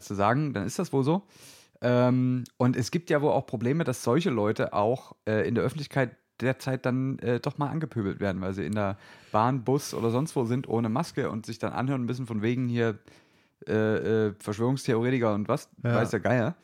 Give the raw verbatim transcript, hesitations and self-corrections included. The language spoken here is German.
zu sagen, dann ist das wohl so. Ähm, und es gibt ja wohl auch Probleme, dass solche Leute auch äh, in der Öffentlichkeit derzeit dann äh, doch mal angepöbelt werden, weil sie in der Bahn, Bus oder sonst wo sind ohne Maske und sich dann anhören ein bisschen von wegen hier äh, äh, Verschwörungstheoretiker und was, ja. weiß der Geier.